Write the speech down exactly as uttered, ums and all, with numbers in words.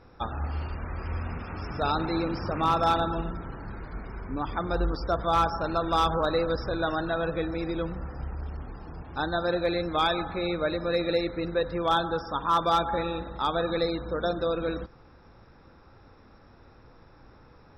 சாந்தியும் சமாதானமும் முஹம்மது முஸ்தபா ஸல்லல்லாஹு அலைஹி வஸல்லம் அன்னவர்கள் மீதிலும் அன்னவர்களின் வாழ்க்கை வழிமுறைகளை பின்பற்றி வாழ்ந்த சஹாபாக்கள் அவர்களை தொடர்ந்தவர்கள்